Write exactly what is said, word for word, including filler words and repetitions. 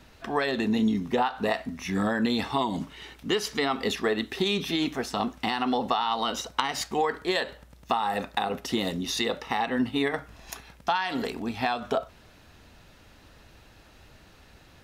spread, and then you've got that journey home. This film is rated P G for some animal violence. I scored it five out of ten. You see a pattern here? Finally, we have the